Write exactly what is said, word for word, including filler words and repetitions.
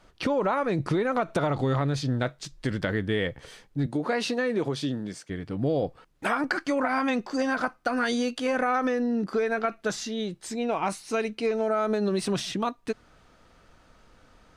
今日ラーメン食えなかったからこういう話になっちゃってるだけで、で誤解しないでほしいんですけれども、なんか今日ラーメン食えなかったな、家系ラーメン食えなかったし、次のあっさり系のラーメンの店も閉まって